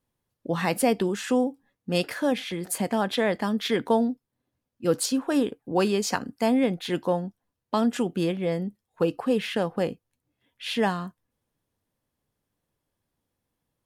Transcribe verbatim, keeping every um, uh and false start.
我还在读书，没课时才到这儿当志工。有机会我也想担任志工，帮助别人，回馈社会。是啊，